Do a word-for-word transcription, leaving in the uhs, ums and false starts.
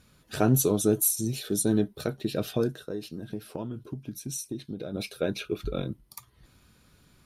Rantzau setzte sich für seine praktisch erfolgreichen Reformen publizistisch mit einer Streitschrift ein.